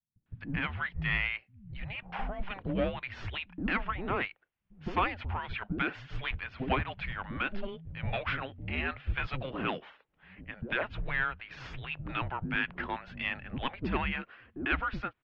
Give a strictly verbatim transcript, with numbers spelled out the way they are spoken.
Every day, you need proven quality sleep every night. Science proves your best sleep is vital to your mental, emotional, and physical health. And that's where the Sleep Number bed comes in. And let me tell you, ever since